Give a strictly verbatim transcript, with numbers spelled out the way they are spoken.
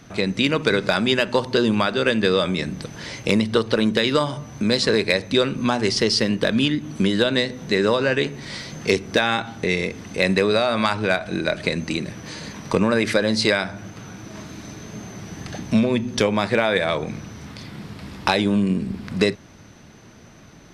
argentino, pero también a costa de un mayor endeudamiento. En estos treinta y dos meses de gestión, más de sesenta mil millones de dólares está eh, endeudada más la, la Argentina, con una diferencia mucho más grave aún. Hay un